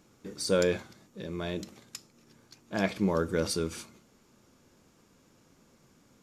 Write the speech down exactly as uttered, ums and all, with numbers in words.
so it might act more aggressive.